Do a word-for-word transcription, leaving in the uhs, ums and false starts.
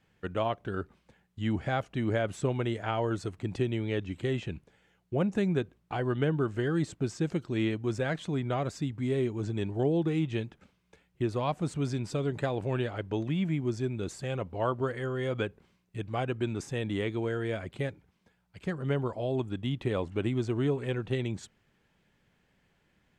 a doctor, you have to have so many hours of continuing education. One thing that I remember very specifically, it was actually not a C P A, it was an enrolled agent. His office was in Southern California. I believe he was in the Santa Barbara area, but it might have been the San Diego area. I can't I can't remember all of the details, but he was a real entertaining